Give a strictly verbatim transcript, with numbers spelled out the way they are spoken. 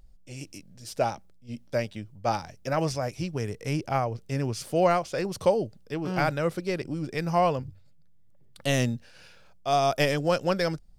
he, he, stop. You, thank you. Bye. And I was like, he waited eight hours, and it was four outside. It was cold. It was. Mm. I'll never forget it. We was in Harlem, and uh, and one one thing I'm